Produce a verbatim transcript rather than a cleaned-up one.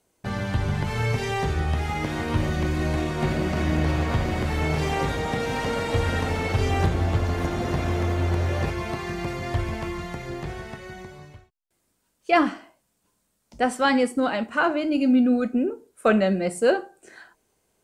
Ja, das waren jetzt nur ein paar wenige Minuten von der Messe.